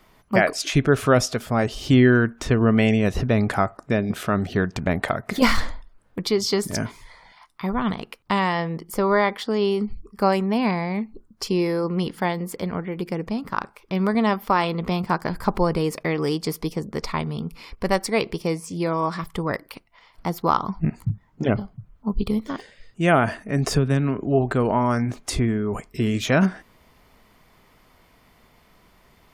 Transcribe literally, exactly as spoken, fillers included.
Like, yeah, it's cheaper for us to fly here to Romania to Bangkok than from here to Bangkok. Yeah, which is just yeah. ironic. Um, so we're actually going there to meet friends in order to go to Bangkok. And we're going to fly into Bangkok a couple of days early just because of the timing. But that's great because you'll have to work as well. Yeah. So we'll be doing that. Yeah. And so then we'll go on to Asia.